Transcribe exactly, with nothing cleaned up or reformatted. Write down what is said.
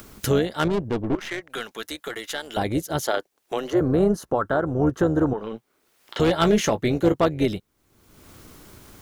थंय आमी दगडूशेठ गणपती कडेच्यान लागींच आसात, म्हणजे मेन स्पॉटार मुळचंद्र म्हणून. थंय आमी शॉपिंग करपाक गेलीं.